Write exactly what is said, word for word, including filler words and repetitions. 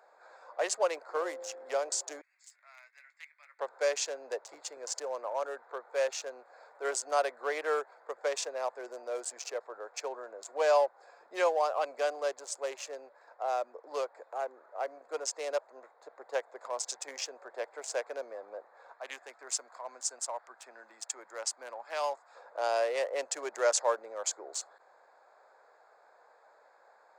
I just want to encourage young students uh, that are thinking about a profession, that teaching is still an honored profession. There is not a greater profession out there than those who shepherd our children as well. You know, on, on gun legislation, um, look, I'm, I'm going to stand up to protect the Constitution, protect our Second Amendment. I do think there's some common sense opportunities to address mental health uh, and, and to address hardening our schools.